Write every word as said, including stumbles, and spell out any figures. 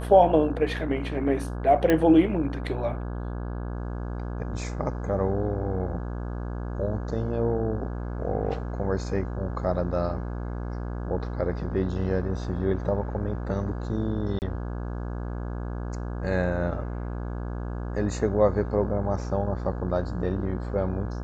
fórmula praticamente, né? Mas dá pra evoluir muito aquilo lá. É, de fato, cara, o... ontem eu... eu conversei com o cara da... outro cara que veio de engenharia civil, ele tava comentando que é... ele chegou a ver programação na faculdade dele e foi há muito